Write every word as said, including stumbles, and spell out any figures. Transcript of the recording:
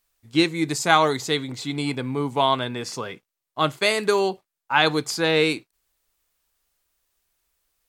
give you the salary savings you need to move on in this slate. On FanDuel, I would say